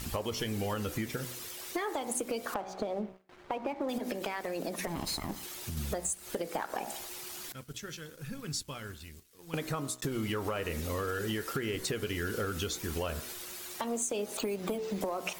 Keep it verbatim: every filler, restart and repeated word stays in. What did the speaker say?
publishing more in the future? No, that is a good question. I definitely have been gathering information. Mm-hmm. Let's put it that way. Now, Patricia, who inspires you when it comes to your writing or your creativity or, or just your life? I would say through this book